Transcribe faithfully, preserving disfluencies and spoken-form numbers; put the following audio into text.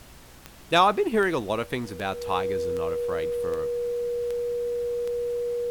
Now, I've been hearing a lot of things about tigers are not afraid for